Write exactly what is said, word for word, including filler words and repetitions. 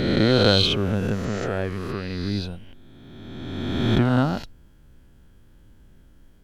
Yes, for any reason. Do not.